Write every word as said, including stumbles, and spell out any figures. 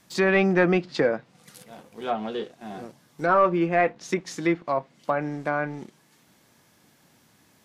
Sharing the mixture. Ulang balik. Ha. Now we had six leaf of pandan